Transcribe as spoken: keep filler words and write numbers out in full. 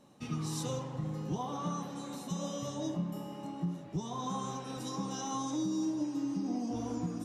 So wonderful, wonderful, wonderful.